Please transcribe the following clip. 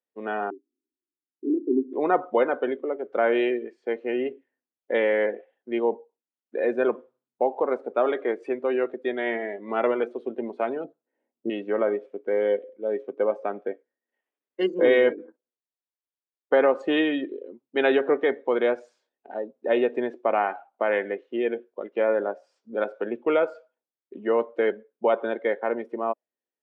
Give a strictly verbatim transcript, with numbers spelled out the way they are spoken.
Una, una buena película que trae C G I. Eh, digo, es de lo poco rescatable que siento yo que tiene Marvel estos últimos años, y yo la disfruté, la disfruté bastante. Eh, pero sí, mira, yo creo que podrías, ahí ya tienes para, para elegir cualquiera de las, de las películas. Yo te voy a tener que dejar, mi estimado.